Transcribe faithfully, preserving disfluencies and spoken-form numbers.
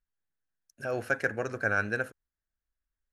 لا وفاكر برضو كان عندنا في